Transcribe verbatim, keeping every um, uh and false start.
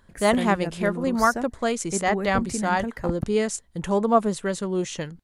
Then, having carefully marked the place, he sat down beside Alypius and told him of his resolution.